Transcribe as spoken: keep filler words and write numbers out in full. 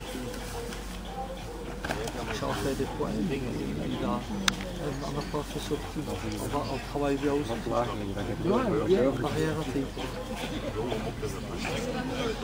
Ça en fait des points, mais il a on n'a pas fait sortir. On va on travaille bien aussi. Ouais, bien, arrière à